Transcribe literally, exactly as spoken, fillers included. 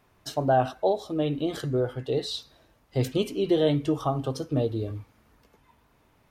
vandaag algemeen ingeburgerd is, heeft niet iedereen toegang tot het medium.